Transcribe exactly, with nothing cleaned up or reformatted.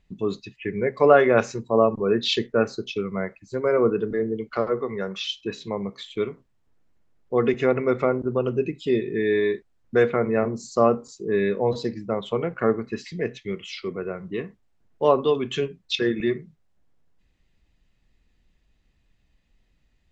pozitifliğimle. Kolay gelsin falan böyle çiçekler saçıyorum herkese. Merhaba dedim, benim dedim kargom gelmiş, teslim almak istiyorum. Oradaki hanımefendi bana dedi ki e, beyefendi yalnız saat e, on sekizden sonra kargo teslim etmiyoruz şubeden diye. O anda o bütün şeyliğim